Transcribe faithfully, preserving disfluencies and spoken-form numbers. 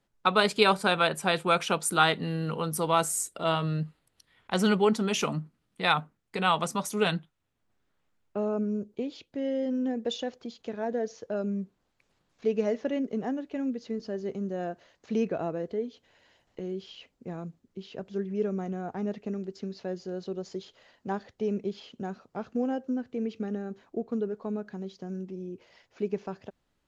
Aber ich gehe auch teilweise halt Workshops leiten und sowas. Ähm, also eine bunte Mischung. Ja, genau. Was machst du denn? Ähm, ich bin beschäftigt gerade als ähm, Pflegehelferin in Anerkennung, beziehungsweise in der Pflege arbeite ich. Ich, ja, ich absolviere meine Anerkennung, beziehungsweise so, dass ich, nachdem ich, nach acht Monaten, nachdem ich meine Urkunde bekomme, kann ich dann die Pflegefachkraft